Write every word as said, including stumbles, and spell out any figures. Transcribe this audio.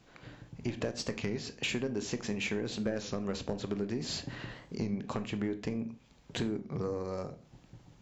If that's the case, shouldn't the six insurers bear some responsibilities in contributing to uh,